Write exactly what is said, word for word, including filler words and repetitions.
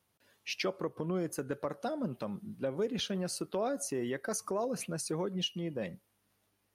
Що пропонується департаментом для вирішення ситуації, яка склалась на сьогоднішній день?